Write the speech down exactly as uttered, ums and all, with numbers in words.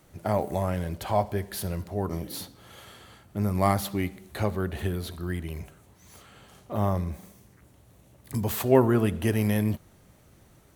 outline and topics and importance. And then last week covered his greeting. Um, before really getting in